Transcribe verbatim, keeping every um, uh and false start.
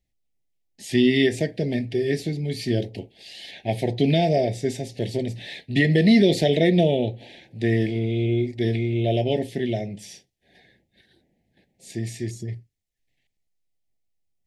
Sí, exactamente, eso es muy cierto. Afortunadas esas personas. Bienvenidos al reino del- de la labor freelance. Sí, sí, sí.